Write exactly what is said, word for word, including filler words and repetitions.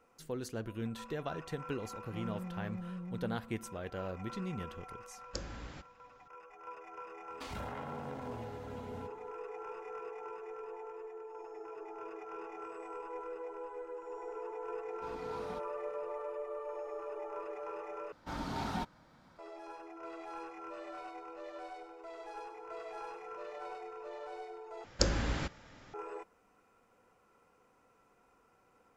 volles Labyrinth, der Waldtempel aus Ocarina of Time und danach geht's weiter mit den Ninja Turtles.